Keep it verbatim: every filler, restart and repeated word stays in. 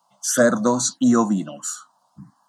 cerdos y ovinos.